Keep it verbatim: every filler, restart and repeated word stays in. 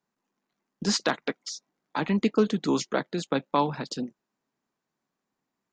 This tactics identical to those practiced by Powhatan.